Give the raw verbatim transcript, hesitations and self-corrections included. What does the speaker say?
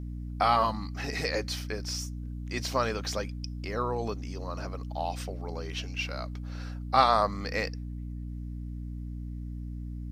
Um, it's it's it's funny though, because like Errol and Elon have an awful relationship. Um, it,